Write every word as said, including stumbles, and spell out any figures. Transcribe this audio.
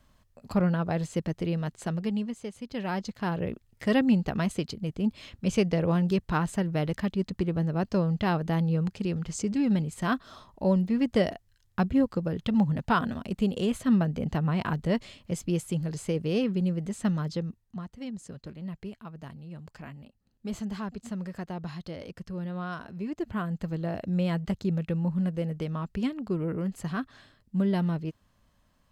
Corona වෛරසය පැතිරීමත් සමග නිවසේ සිට රාජකාරී කරමින් තමයි සිටින්නේ. ඉතින් මෙසේ දරුවන්ගේ පාසල් වැඩ කටයුතු පිළිබඳවත් ඔවුන්ට අවධානය යොමු කිරීමට සිදුවීම නිසා ඔවුන් විවිධ අභියෝගවලට මුහුණ පානවා. ඉතින් ඒ සම්බන්ධයෙන් තමයි අද එස් බී එස් සිංහල සේවයේ විනිවිද සමාජ මත විමසුම තුළින් අපි අවධානය යොමු කරන්නේ. මේ සඳහා අපිත් සමග කතා බහට එකතු වනවා විවිධ ප්‍රාන්තවල මේ අත්දැකීමට මුහුණ දෙන දෙමාපියන්, ගුරුවරුන් සහ මුල්ලමවිත්